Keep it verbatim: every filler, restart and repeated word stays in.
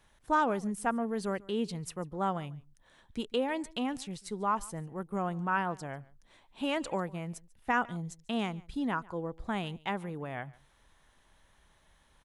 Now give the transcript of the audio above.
Flowers and summer resort agents were blowing. The air and answers to Lawson were growing milder. Hand organs, fountains, and pinochle were playing everywhere.